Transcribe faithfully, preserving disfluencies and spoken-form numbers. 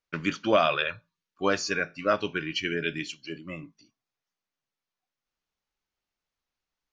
virtuale può essere attivato per ricevere dei suggerimenti.